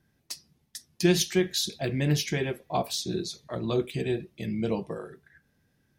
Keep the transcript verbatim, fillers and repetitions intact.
District's administrative offices are located in Middelburg.